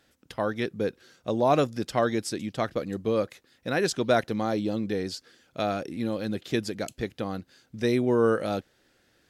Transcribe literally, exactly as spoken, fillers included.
target, but a lot of the targets that you talked about in your book, and I just go back to my young days, uh, you know, and the kids that got picked on, they were uh,